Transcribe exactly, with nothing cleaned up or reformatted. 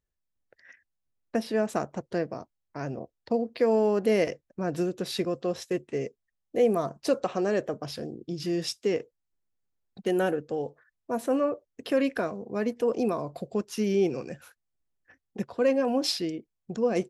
私はさ、例えば、あの、東京で、まあ、ずっと仕事をしてて、で、今、ちょっと離れた場所に移住して、ってなると、まあ、その距離感、割と今は心地いいのね。で、これがもし、ドア一